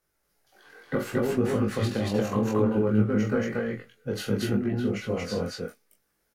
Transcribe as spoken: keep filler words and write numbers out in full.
Davor, Davor fand ich der Aufkommen über den Bürgersteig als Verbindung zur Straße.